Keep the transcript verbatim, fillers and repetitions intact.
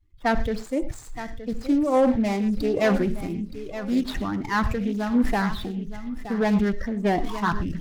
Chapter six. Chapter the two old men do everything, each one after his own fashion, to render Cosette happy.